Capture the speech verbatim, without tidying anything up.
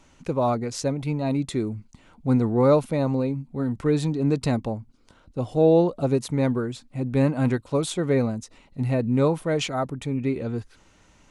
of August, seventeen ninety-two, when the royal family were imprisoned in the temple, the whole of its members had been under close surveillance and had no fresh opportunity of